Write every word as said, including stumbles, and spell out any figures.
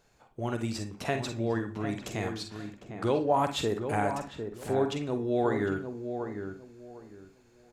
one of these intense warrior breed camps. Go watch it at Forging a Warrior